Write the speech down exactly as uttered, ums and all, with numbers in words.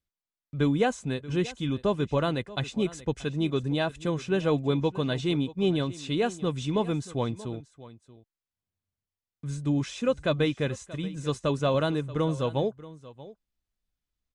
Był jasny, rześki lutowy poranek, a śnieg z poprzedniego dnia wciąż leżał głęboko na ziemi, mieniąc się jasno w zimowym słońcu. Wzdłuż środka Baker Street został zaorany w brązową,